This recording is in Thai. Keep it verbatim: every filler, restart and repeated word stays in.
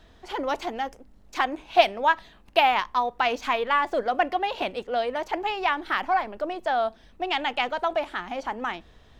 ฉันว่าฉันฉันเห็นว่าแกเอาไปใช้ล่าสุดแล้วมันก็ไม่เห็นอีกเลยแล้วฉันพยายามหาเท่าไหร่มันก็ไม่เจอไม่งั้นนะแกก็ต้องไปหาให้ฉันใหม่